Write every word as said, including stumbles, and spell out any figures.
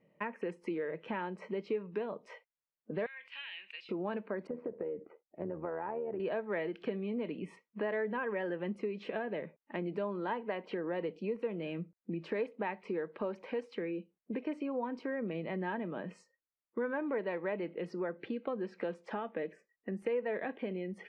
access to your account that you've built. There are times that you want to participate in a variety of Reddit communities that are not relevant to each other, and you don't like that your Reddit username be traced back to your post history because you want to remain anonymous. Remember that Reddit is where people discuss topics and say their opinions